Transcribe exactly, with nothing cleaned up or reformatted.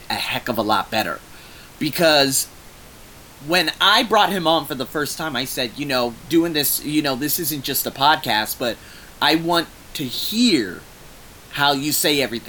a heck of a lot better. Because when I brought him on for the first time, I said, you know, doing this, you know, this isn't just a podcast, but I want to hear how you say everything.